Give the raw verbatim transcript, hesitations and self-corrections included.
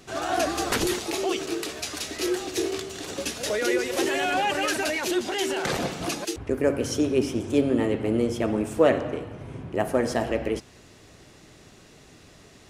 Uy. Oye, oye, oye, para allá, para allá, para allá, sorpresa. Yo creo que sigue existiendo una dependencia muy fuerte. Las fuerzas represivas